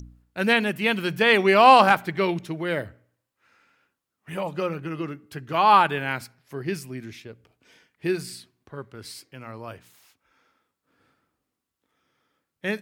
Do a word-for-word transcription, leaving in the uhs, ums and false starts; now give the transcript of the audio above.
And then at the end of the day, we all have to go to where? We all go to go to, to God and ask for His leadership, His purpose in our life. And